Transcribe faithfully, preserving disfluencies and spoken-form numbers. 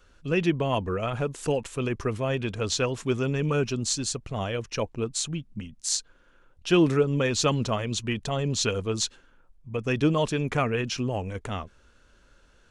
Lady Barbara had thoughtfully provided herself with an emergency supply of chocolate sweetmeats. Children may sometimes be time servers, but they do not encourage long accounts.